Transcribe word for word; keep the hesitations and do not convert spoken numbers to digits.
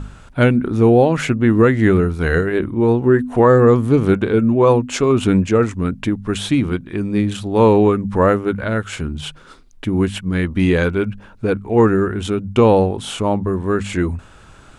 And though all should be regular there, it will require a vivid and well-chosen judgment to perceive it in these low and private actions, to which may be added that order is a dull, somber virtue.